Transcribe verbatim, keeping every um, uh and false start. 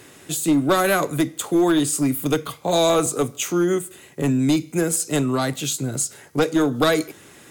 ride out victoriously for the cause of truth and meekness and righteousness. Let your right